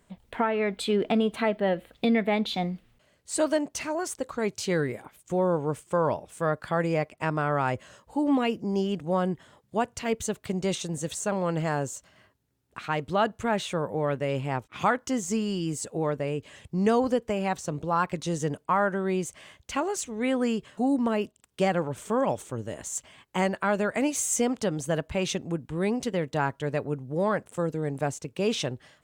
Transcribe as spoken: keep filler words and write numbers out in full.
prior to any type of intervention. So then tell us the criteria for a referral for a cardiac M R I. Who might need one? What types of conditions, if someone has high blood pressure or they have heart disease or they know that they have some blockages in arteries, tell us really who might get a referral for this. And are there any symptoms that a patient would bring to their doctor that would warrant further investigation